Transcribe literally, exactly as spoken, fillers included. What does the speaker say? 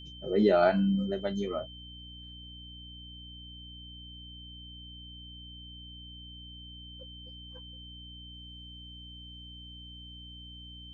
Rồi bây giờ anh lên bao nhiêu rồi?